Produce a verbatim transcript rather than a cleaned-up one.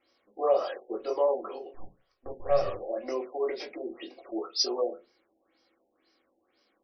Ride with the Mongol, the Crown had no fortifications whatsoever.